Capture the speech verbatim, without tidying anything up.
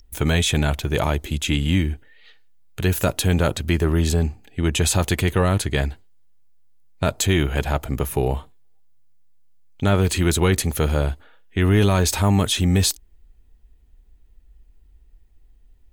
information out of the I P G U, but if that turned out to be the reason, he would just have to kick her out again. That too had happened before. Now that he was waiting for her, he realized how much he missed